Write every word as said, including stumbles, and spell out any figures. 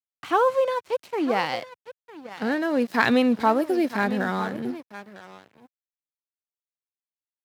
How have we not picked her yet? I don't know. We've had, I mean, probably because we've had her on.